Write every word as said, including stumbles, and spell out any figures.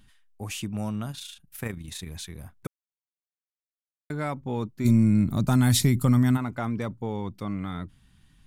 ο χειμώνας φεύγει σιγά σιγά. Από την... Όταν άρχισε η οικονομία να ανακάμπτει από τον